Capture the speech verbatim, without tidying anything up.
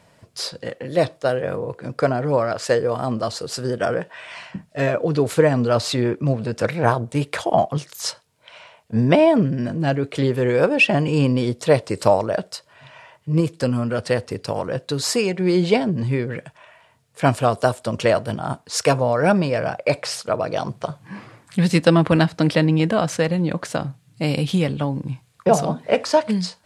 lättare att kunna röra sig och andas och så vidare. Och då förändras ju modet radikalt. Men när du kliver över sen in i trettiotalet, nittonhundratrettiotalet, då ser du igen hur framförallt aftonkläderna ska vara mera extravaganta. För tittar man på en aftonklänning idag så är den ju också eh, hel lång. Ja, så. Exakt. Mm.